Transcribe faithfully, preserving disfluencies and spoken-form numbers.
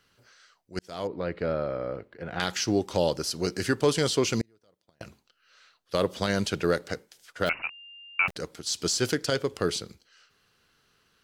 without like a an actual call. This if you're posting on social media without a plan, without a plan to direct traffic to a specific type of person,